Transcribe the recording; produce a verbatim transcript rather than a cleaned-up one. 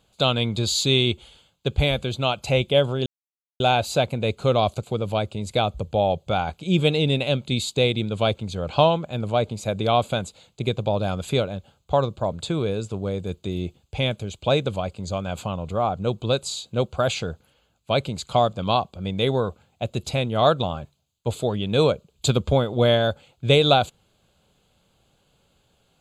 stunning to see the Panthers not take every last second they could off before the Vikings got the ball back. Even in an empty stadium, the Vikings are at home, and the Vikings had the offense to get the ball down the field. And part of the problem, too, is the way that the Panthers played the Vikings on that final drive. No blitz, no pressure. Vikings carved them up. I mean, they were at the ten-yard line before you knew it, to the point where they left